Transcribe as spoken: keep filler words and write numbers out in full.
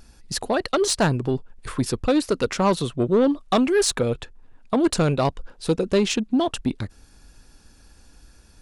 is quite understandable if we suppose that the trousers were worn under a skirt and were turned up so that they should not be